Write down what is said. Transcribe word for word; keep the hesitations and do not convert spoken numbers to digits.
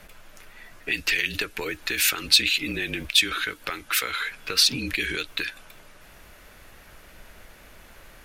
Ein Teil der Beute fand sich in einem Zürcher Bankfach, das ihm gehörte.